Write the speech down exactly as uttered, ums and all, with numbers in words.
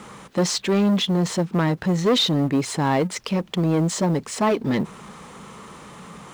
The strangeness of my position besides kept me in some excitement.